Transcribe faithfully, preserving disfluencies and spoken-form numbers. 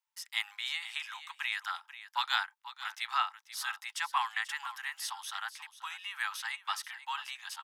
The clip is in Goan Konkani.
एनबीए ही लोकप्रियता, पगार, प्रतिभा, सर्तीच्या पावंड्याचे नदरेन संवसारातली पहिली व्यावसायिक बास्केटबॉल लीग आसा.